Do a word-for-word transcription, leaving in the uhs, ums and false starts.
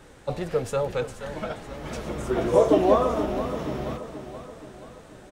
Rapide comme ça en fait.